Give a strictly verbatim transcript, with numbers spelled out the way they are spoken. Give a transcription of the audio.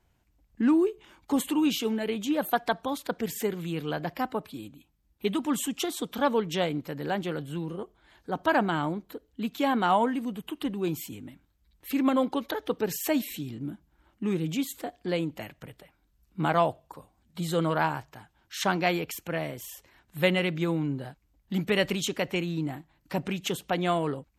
Lui costruisce una regia fatta apposta per servirla da capo a piedi e dopo il successo travolgente dell'Angelo Azzurro, la Paramount li chiama a Hollywood tutte e due insieme. Firmano un contratto per sei film, lui regista, lei interprete. Marocco, Disonorata, Shanghai Express, Venere bionda, L'imperatrice Caterina, Capriccio spagnolo,